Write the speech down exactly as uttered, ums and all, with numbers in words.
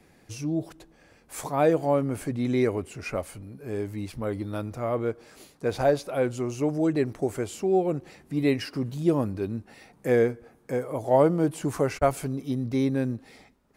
Sucht Freiräume für die Lehre zu schaffen, äh, wie ich es mal genannt habe. Das heißt also, sowohl den Professoren wie den Studierenden äh, äh, Räume zu verschaffen, in denen